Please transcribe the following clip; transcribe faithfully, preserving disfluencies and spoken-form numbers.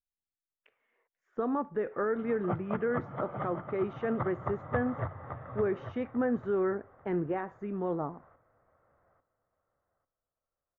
Some of the earlier leaders of Caucasian resistance were Sheikh Mansour and Ghazi Mollah.